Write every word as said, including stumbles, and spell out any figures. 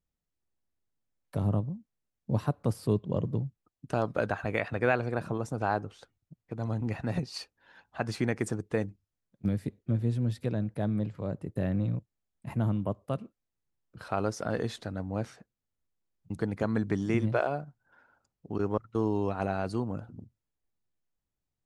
كهرباء. وحتى الصوت برضو. طب ده احنا جاي احنا كده على فكرة خلصنا تعادل. كده ما نجحناش. محدش فينا كسب التاني. ما في ما فيش مشكلة، نكمل في وقت تاني و... احنا هنبطل. خلاص اه قشطة انا موافق. ممكن نكمل بالليل ماشي. بقى. وبرضو على عزومة.